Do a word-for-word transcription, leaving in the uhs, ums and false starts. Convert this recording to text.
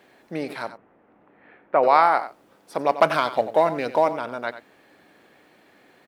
มีครับแต่ว่าสำหรับปัญหาของก้อนเนื้อก้อนนั้นนะ